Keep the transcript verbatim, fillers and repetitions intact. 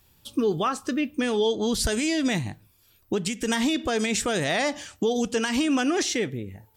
वास्तविक में वो वो शरीर में है, वो जितना ही परमेश्वर है वो उतना ही मनुष्य भी है।